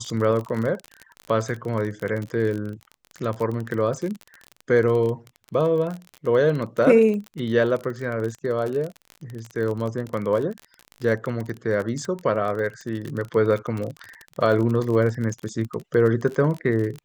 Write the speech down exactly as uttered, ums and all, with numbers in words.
acostumbrado a comer, va a ser como diferente el, la forma en que lo hacen, pero va, va, va, lo voy a anotar Sí, y ya la próxima vez que vaya, este, o más bien cuando vaya, ya como que te aviso para ver si me puedes dar como algunos lugares en específico, pero ahorita tengo que